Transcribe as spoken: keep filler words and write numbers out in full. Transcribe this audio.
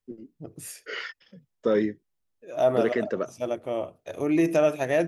طيب، انا دورك انت بقى بقى. اسالك، اه قول لي ثلاث حاجات